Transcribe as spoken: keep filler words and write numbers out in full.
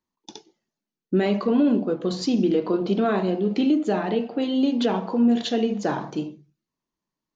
Ma è comunque possibile continuare ad utilizzare quelli già commercializzati.